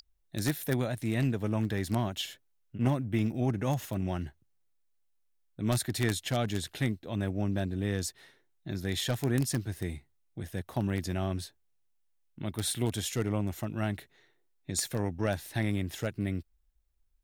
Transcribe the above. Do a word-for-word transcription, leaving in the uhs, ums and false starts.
as if they were at the end of a long day's march, not being ordered off on one. The musketeers' chargers clinked on their worn bandoliers as they shuffled in sympathy with their comrades in arms. Michael Slaughter strode along the front rank, his feral breath hanging in threatening